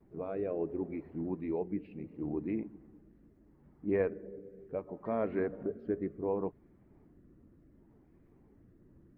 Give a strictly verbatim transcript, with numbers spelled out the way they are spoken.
dvaja od drugih ljudi, običnih ljudi, jer, kako kaže sveti prorok,